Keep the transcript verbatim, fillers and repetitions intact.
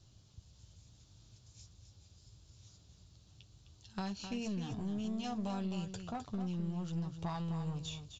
афина у меня болит как мне можно помочь